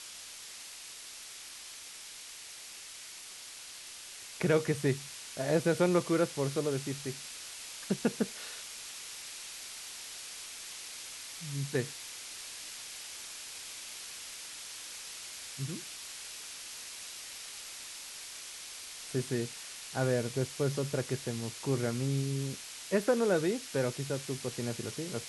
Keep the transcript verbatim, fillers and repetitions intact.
Creo que sí. Esas son locuras por solo decir sí. Sí. Ujú. Sí, sí. A ver, después otra que se me ocurre a mí. Esta no la vi, pero quizás tú cocinas y lo sí. Las